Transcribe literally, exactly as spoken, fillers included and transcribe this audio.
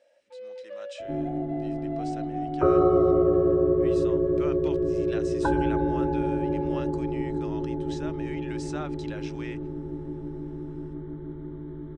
qui montrent les matchs euh, des, des postes américains. Eux, ils sont, peu importe, il a, c'est sûr, il, a moins de, il est moins connu qu'Henry, tout ça, mais eux, ils le savent qu'il a joué.